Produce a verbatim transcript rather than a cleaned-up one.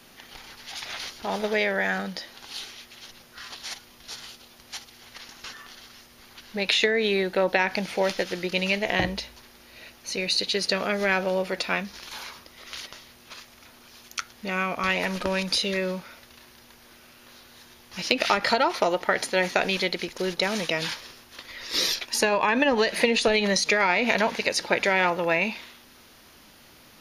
all the way around. Make sure you go back and forth at the beginning and the end so your stitches don't unravel over time. Now I am going to, I think I cut off all the parts that I thought needed to be glued down again. So I'm going to let, finish letting this dry. I don't think it's quite dry all the way.